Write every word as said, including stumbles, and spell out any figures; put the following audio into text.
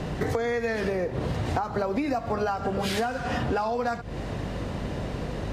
Fue de, de, aplaudida por la comunidad la obra.